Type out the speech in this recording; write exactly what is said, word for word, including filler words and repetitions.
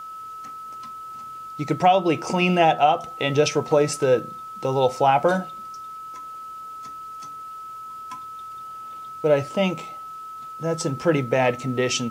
You could probably clean that up and just replace the, the little flapper. But I think that's in pretty bad condition.